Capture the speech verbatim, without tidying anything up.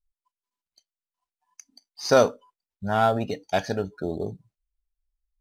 So now we can exit of Google.